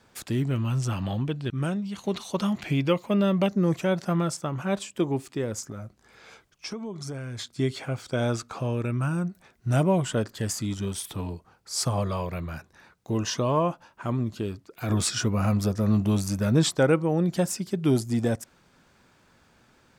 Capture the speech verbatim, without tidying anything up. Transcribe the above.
گفته به من زمان بده، من یه خود خودم پیدا کنم، بعد نوکرتم هستم، هر چی تو گفتی اصلا. چو بگذشت یک هفته از کار من، نباشد کسی جز تو سالار من. گلشاه همون که عروسیشو به هم زدن و دزدیدنش داره به اون کسی که دزدیدت